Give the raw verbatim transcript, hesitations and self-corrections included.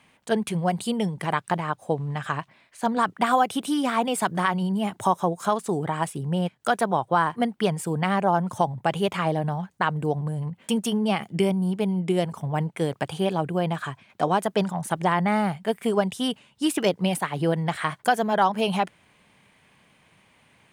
จนถึงวันที่หนึ่งกรกฎาคมนะคะสำหรับดาวอาทิตย์ที่ย้ายในสัปดาห์นี้เนี่ยพอเขาเข้าสู่ราศีเมษก็จะบอกว่ามันเปลี่ยนสู่หน้าร้อนของประเทศไทยแล้วเนาะตามดวงเมืองจริงๆเนี่ยเดือนนี้เป็นเดือนของวันเกิดประเทศเราด้วยนะคะแต่ว่าจะเป็นของสัปดาห์หน้าก็คือวันที่ยี่สิบเอ็ดเมษายนนะคะก็จะมาร้องเพลงแฮป